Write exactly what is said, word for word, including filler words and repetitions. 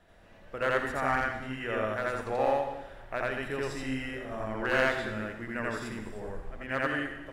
But every time he uh, has the ball, I think he'll see uh, a reaction like we've never seen before. I mean, every